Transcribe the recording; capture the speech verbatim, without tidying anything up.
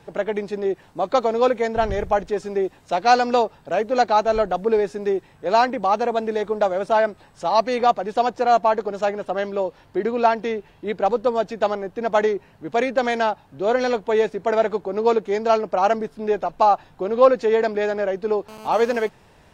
ప్రకటించింది, మొక్క కొనుగోలు కేంద్రాన్ని ఏర్పాటు చేసింది, సకాలంలో రైతుల ఖాతాల్లో డబ్బులు వేసింది. ఎలాంటి బాధరబందీ లేకుండా వ్యవసాయం సాఫీగా పది సంవత్సరాల పాటు కొనసాగిన సమయంలో పిడుగు లాంటి ఈ ప్రభుత్వం వచ్చి తమ నెత్తిన పడి విపరీతమైన ధోరణులకు పోయేసి ఇప్పటి వరకు కొనుగోలు కేంద్రాలను ప్రారంభిస్తుందే తప్ప కొనుగోలు చేయడం లేదని రైతులు ఆవేదన వ్యక్తం